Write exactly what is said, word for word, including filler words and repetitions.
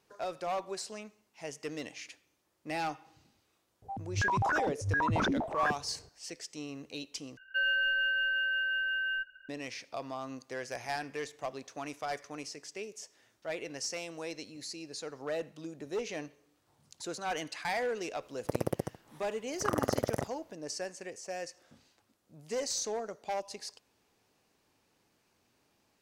of dog whistling has diminished. Now, we should be clear, it's diminished across sixteen, eighteen. Diminish among, there's a hand, there's probably twenty-five, twenty-six states, right? In the same way that you see the sort of red-blue division. So it's not entirely uplifting, but it is a message of hope in the sense that it says this sort of politics